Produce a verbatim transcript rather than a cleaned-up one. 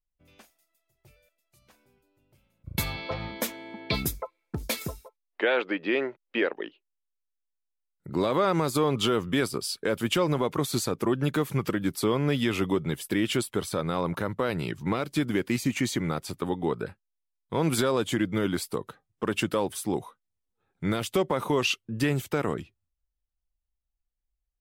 Каждый день первый. Глава Amazon Джефф Безос отвечал на вопросы сотрудников на традиционной ежегодной встрече с персоналом компании в марте две тысячи семнадцатого года. Он взял очередной листок, прочитал вслух. На что похож день второй?